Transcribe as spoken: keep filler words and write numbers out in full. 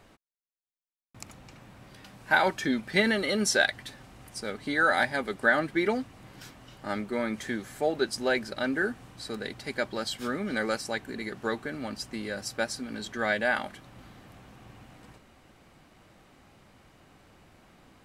How to pin an insect. So here I have a ground beetle. I'm going to fold its legs under so they take up less room and they're less likely to get broken once the uh, specimen is dried out.